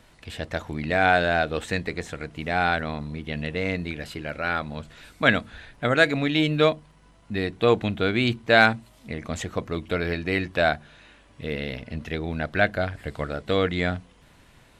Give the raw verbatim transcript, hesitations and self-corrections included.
que ya está jubilada, docentes que se retiraron, Miriam Nerendi, Graciela Ramos. Bueno, la verdad que muy lindo, de todo punto de vista. El Consejo de Productores del Delta eh, entregó una placa recordatoria.